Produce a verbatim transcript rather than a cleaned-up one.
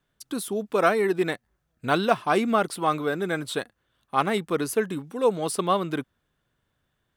Test சூப்பரா எழுதினேன், நல்ல ஹை மார்க்ஸ் வாங்குவேன்னு நனைச்சேன், ஆனா இப்ப ரிசல்ட் இவ்ளோ மோசமா வந்திருக்கு.